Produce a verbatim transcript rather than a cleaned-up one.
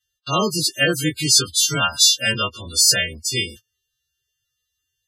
How did every piece of trash end up on the same tee?